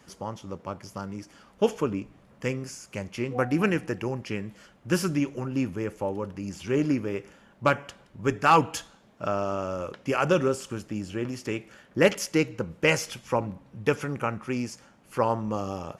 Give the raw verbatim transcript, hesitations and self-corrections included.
response to the Pakistanis. Hopefully things can change, but even if they don't change, this is the only way forward, the Israeli way, but without uh, the other risks which the Israelis take. Let's take the best from different countries, from uh,